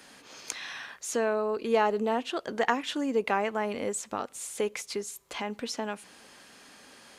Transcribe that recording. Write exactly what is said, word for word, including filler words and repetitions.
So yeah, the natural, the actually the guideline is about six to ten percent of